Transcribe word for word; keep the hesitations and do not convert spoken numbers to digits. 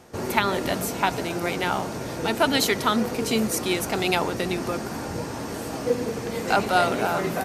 talent that's happening right now. My publisher, Tom Kaczynski, is coming out with a new book about um,